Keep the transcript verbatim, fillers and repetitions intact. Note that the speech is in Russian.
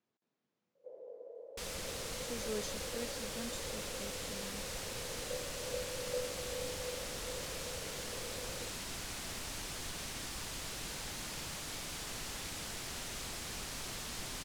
чужой шестой сезон четвертая серия.